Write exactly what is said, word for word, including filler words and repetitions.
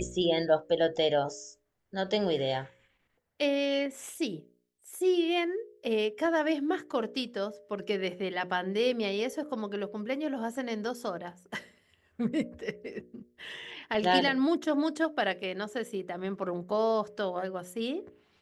siguen los peloteros? No tengo idea. Eh, sí, siguen eh, cada vez más cortitos, porque desde la pandemia y eso es como que los cumpleaños los hacen en dos horas. ¿Viste? Alquilan Claro. muchos, muchos para que, no sé si también por un costo o algo así,